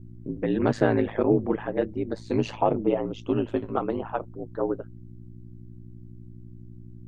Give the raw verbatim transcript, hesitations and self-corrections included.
مثلا الحروب والحاجات دي، بس مش حرب يعني، مش طول الفيلم عمالين يحاربوا والجو ده.